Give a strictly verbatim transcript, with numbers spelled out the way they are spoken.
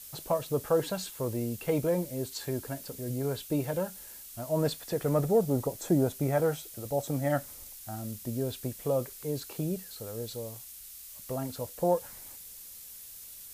Last part of the process for the cabling is to connect up your U S B header. Now, on this particular motherboard we've got two U S B headers at the bottom here, and the U S B plug is keyed, so there is a, a blanked off port.